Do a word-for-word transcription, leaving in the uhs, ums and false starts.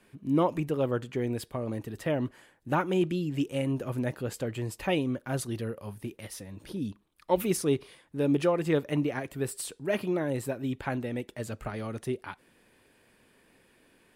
not be delivered during this parliamentary term, that may be the end of Nicola Sturgeon's time as leader of the S N P. Obviously, the majority of indie activists recognise that the pandemic is a priority at